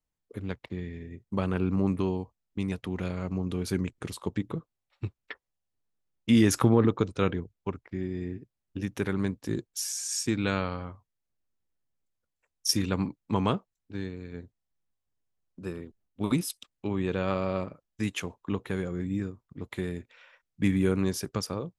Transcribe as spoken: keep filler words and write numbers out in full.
en la que van al mundo miniatura, mundo ese microscópico. Y es como lo contrario, porque literalmente si la, si la m- mamá de, de Wisp hubiera dicho lo que había vivido, lo que vivió en ese pasado,